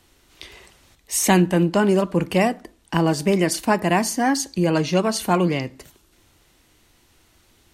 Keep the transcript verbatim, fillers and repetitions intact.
Sant Antoni del porquet, a les velles fa carasses i a les joves fa l'ullet.